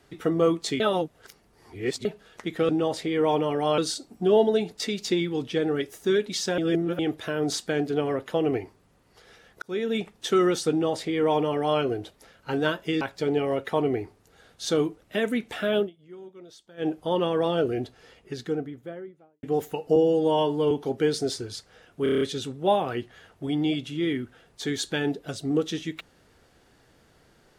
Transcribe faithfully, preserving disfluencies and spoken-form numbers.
promoting. Now, yes, because not here on our islands, normally T T will generate thirty-seven million pounds spent in our economy. Clearly, tourists are not here on our island, and that is impacting our economy. So every pound you're going to spend on our island is going to be very valuable for all our local businesses, which is why we need you to spend as much as you can.